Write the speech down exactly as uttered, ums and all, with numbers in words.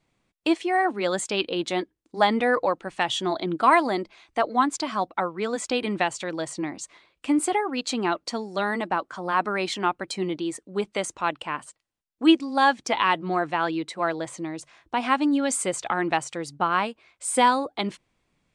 If you're a real estate agent, lender, or professional in Garland that wants to help our real estate investor listeners, consider reaching out to learn about collaboration opportunities with this podcast. We'd love to add more value to our listeners by having you assist our investors buy, sell, and